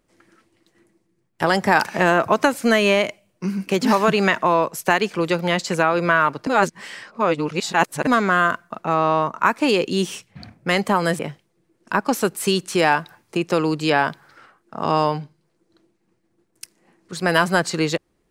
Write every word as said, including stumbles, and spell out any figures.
Helenka, otázne je, keď hovoríme o starých ľuďoch, mňa ešte zaujíma, alebo to vás mama, aké je ich mentálne zdravie? Ako sa cítia títo ľudia? Už sme naznačili, že